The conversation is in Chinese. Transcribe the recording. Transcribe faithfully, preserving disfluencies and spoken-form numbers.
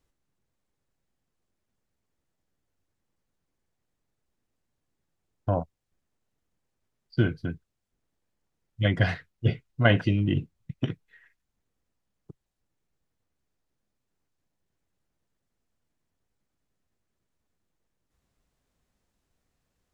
哦，是是，那个对卖经理，